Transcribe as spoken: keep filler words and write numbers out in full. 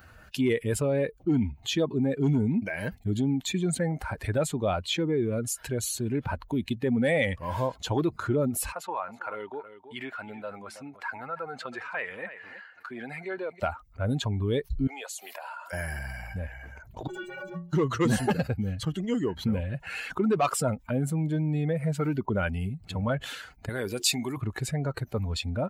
기에서의 은, 취업은의 은은 네. 요즘 취준생 다, 대다수가 취업에 의한 스트레스를 받고 있기 때문에 어허. 적어도 그런 사소한 가로열고 일을 갖는다는 것은 당연하다는 전제 하에 그 일은 해결되었다라는 정도의 의미였습니다. 네. 네. 그렇, 그렇습니다. 네. 설득력이 없어요. 네. 그런데 막상 안승준님의 해설을 듣고 나니 정말 내가 여자친구를 그렇게 생각했던 것인가?